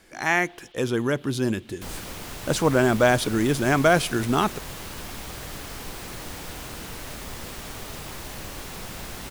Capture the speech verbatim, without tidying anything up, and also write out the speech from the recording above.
Act as a representative. That's what an ambassador is. An ambassador is not the